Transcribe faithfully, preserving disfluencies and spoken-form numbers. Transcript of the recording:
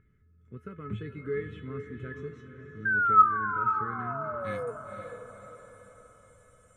What's up? I'm Shaky Graves from Austin, Texas. I'm in the John Lennon bus right now. Yeah.